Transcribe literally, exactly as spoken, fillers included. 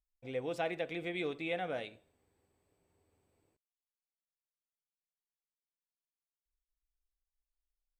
ले वो सारी तकलीफ़ें भी होती है ना भाई।